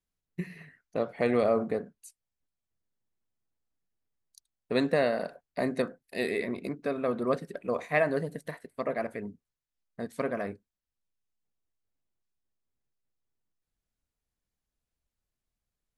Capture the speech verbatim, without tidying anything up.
طب حلو قوي بجد. طب انت انت يعني انت لو دلوقتي لو حالا دلوقتي هتفتح تتفرج على فيلم، هتتفرج على ايه؟